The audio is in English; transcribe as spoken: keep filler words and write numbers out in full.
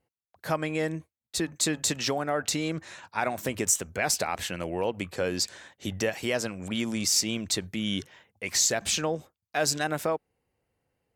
coming in to, to, to join our team. I don't think it's the best option in the world because he de- he hasn't really seemed to be exceptional as an N F L